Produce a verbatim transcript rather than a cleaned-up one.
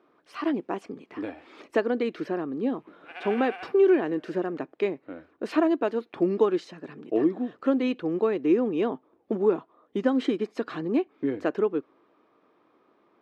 사랑에 빠집니다. 네. 자, 그런데 이 두 사람은요, 정말 풍류를 아는 두 사람답게 네. 사랑에 빠져서 동거를 시작을 합니다. 어이구. 그런데 이 동거의 내용이요, 어, 뭐야? 이 당시에 이게 진짜 가능해? 예. 자, 들어볼.